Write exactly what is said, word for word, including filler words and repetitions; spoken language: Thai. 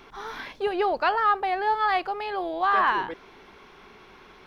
อยู่ๆก็ลามไปเรื่องอะไรก็ไม่รู้อ่ะ